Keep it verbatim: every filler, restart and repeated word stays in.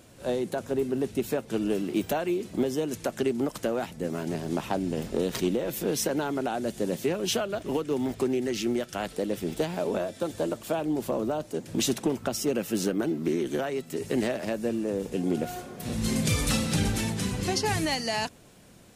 أي تقريبا الاتفاق الإطاري ما زالت تقريبا نقطة واحدة معناها محل خلاف، سنعمل على تلافيها وإن شاء الله غدوة ممكن ينجم يقع التلافي نتاعها وتنطلق فعل المفاوضات مش تكون قصيرة في الزمن بغاية إنهاء هذا الملف. فشأن